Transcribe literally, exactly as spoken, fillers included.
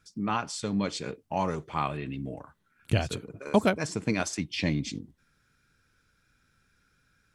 It's not so much an autopilot anymore. Gotcha. So that's, okay. That's the thing I see changing.